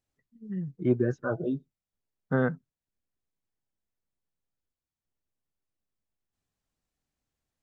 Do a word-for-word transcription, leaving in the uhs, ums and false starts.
E dessa vez. Ah,